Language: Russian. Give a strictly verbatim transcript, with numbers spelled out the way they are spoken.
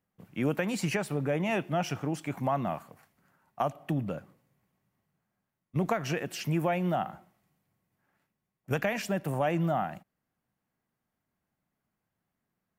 И вот они сейчас выгоняют наших русских монахов оттуда. Ну как же, это ж не война. Да, конечно, это война.